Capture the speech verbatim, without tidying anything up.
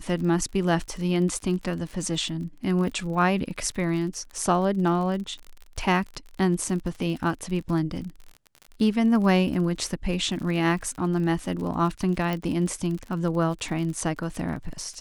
method must be left to the instinct of the physician, in which wide experience, solid knowledge, tact, and sympathy ought to be blended. Even the way in which the patient reacts on the method will often guide the instinct of the well-trained psychotherapist.